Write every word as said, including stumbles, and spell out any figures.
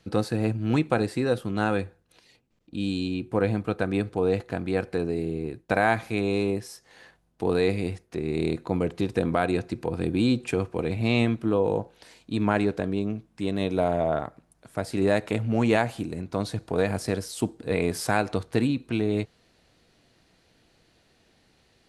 Entonces es muy parecida a su nave. Y por ejemplo, también podés cambiarte de trajes, podés este, convertirte en varios tipos de bichos, por ejemplo. Y Mario también tiene la facilidad que es muy ágil, entonces podés hacer sup- eh, saltos triple.